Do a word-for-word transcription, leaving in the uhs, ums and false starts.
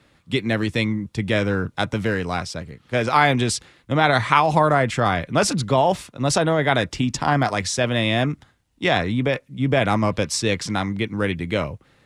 getting everything together at the very last second. Because I am just, no matter how hard I try, unless it's golf, unless I know I got a tee time at like seven a.m., yeah, you bet, you bet I'm up at six and I'm getting ready to go.